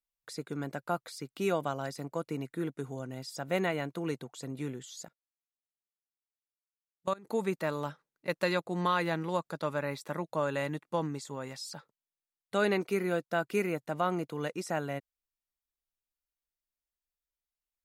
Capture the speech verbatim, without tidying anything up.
kaksikymmentäkaksi kiovalaisen kotini kylpyhuoneessa Venäjän tulituksen jylyssä. Voin kuvitella, että joku Maajan luokkatovereista rukoilee nyt pommisuojassa. Toinen kirjoittaa kirjettä vangitulle isälleen.